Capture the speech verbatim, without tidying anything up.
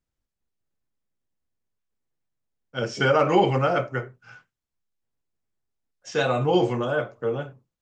É, você era novo na época? Você era novo na época, né?